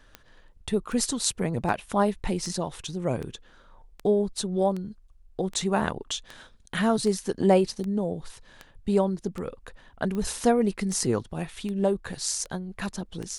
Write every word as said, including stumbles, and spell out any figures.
to a crystal spring about five paces off to the road, or to one or two out, houses that lay to the north beyond the brook, and were thoroughly concealed by a few locusts and cataplas